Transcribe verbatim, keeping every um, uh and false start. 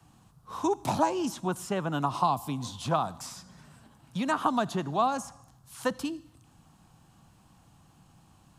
Who plays with seven and a half inch jugs? You know how much it was? thirty.